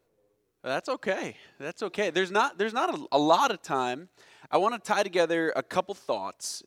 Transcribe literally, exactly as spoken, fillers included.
That's okay. That's okay. There's not there's not a, a lot of time. I want to tie together a couple thoughts